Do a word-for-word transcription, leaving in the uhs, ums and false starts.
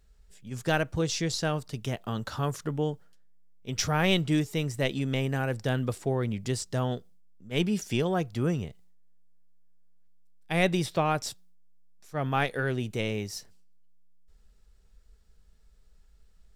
You've got to push yourself to get uncomfortable and try and do things that you may not have done before and you just don't maybe feel like doing it. I had these thoughts from my early days.